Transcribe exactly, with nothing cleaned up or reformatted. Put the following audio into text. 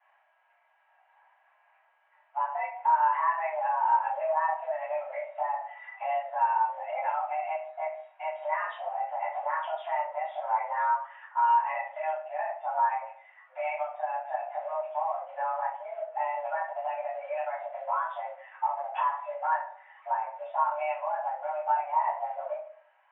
I think uh, having uh, a new attitude and a new reset is, um, you know, it's it's it's natural. It's a, it's a natural transition right now, uh, and it feels good to like be able to, to to move forward. You know, like you and the rest of the W W E universe have been watching over the past few months. Like you saw me and Morz like really butting heads, and we